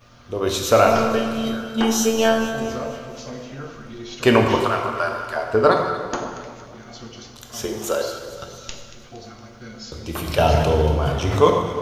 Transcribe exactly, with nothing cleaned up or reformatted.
dove ci saranno degli insegnanti che non potranno andare a cattedra senza il certificato magico.